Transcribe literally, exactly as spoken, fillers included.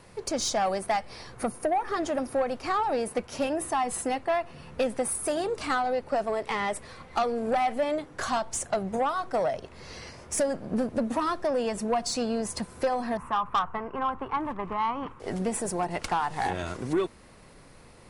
to show is that for four hundred forty calories, the king-size Snicker is the same calorie equivalent as eleven cups of broccoli. So the, the broccoli is what she used to fill herself up. And, you know, at the end of the day, this is what had got her. Yeah, real